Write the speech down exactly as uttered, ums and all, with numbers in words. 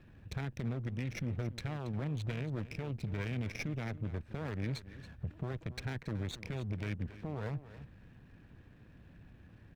Attacked a Mogadishu hotel Wednesday were killed today in a shootout with authorities. A fourth attacker was killed the day before.